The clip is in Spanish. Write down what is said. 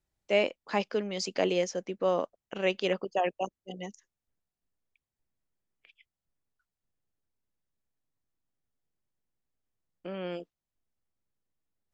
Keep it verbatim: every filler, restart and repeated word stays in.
De High School Musical y eso, tipo, re quiero escuchar canciones. Mm,